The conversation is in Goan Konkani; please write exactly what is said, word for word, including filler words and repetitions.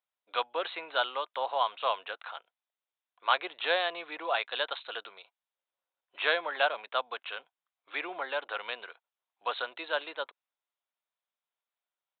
गब्बर सिंग जाल्लो तो हो आमचो अमजद खान. मागीर जय आनी विरू आयकल्यात आसतले तुमी. जय म्हणल्यार अमिताभ बच्चन, विरू म्हणल्यार धर्मेंद्र, बसंती जाल्ली तातूंत